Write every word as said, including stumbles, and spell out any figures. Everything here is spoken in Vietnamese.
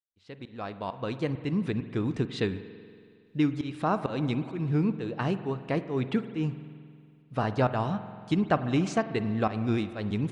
sẽ bị loại bỏ bởi danh tính vĩnh cửu thực sự. Điều gì phá vỡ những khuynh hướng tự ái của cái tôi trước tiên? Và do đó, chính tâm lý xác định loại người và những